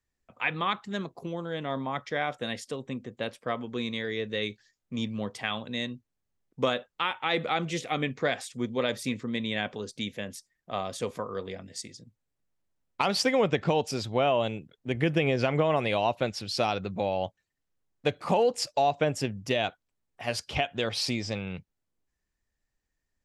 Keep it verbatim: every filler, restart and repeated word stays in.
I mocked them a corner in our mock draft, and I still think that that's probably an area they need more talent in. But I, I, I'm just I'm impressed with what I've seen from Indianapolis defense uh, so far early on this season. I'm sticking with the Colts as well, and the good thing is I'm going on the offensive side of the ball. The Colts' offensive depth has kept their season